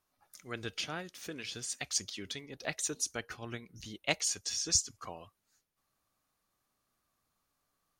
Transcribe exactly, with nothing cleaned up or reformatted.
When the child finishes executing, it exits by calling the "exit" system call.